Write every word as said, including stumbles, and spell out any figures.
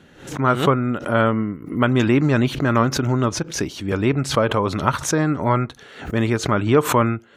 Mal von, ähm, man, wir leben ja nicht mehr neunzehnhundertsiebzig, wir leben zweitausendachtzehn und wenn ich jetzt mal hier von